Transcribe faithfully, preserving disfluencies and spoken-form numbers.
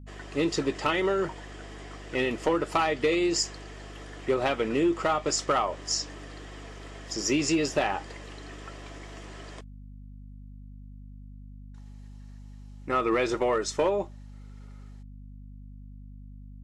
into the timer, and in four to five days you'll have a new crop of sprouts. It's as easy as that. Now the reservoir is full.